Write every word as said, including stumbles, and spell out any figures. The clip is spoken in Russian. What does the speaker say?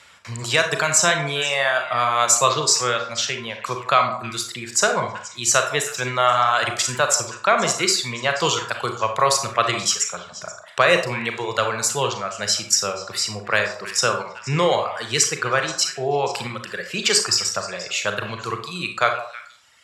Я до конца не а, сложил свое отношение к вебкам-индустрии в целом, и, соответственно, репрезентация вебкама здесь у меня тоже такой вопрос на подвисе, скажем так. Поэтому мне было довольно сложно относиться ко всему проекту в целом. Но если говорить о кинематографической составляющей, о драматургии, как